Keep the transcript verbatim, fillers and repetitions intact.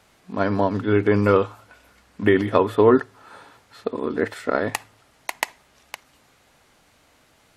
my mom uses it in the daily household. So let's try.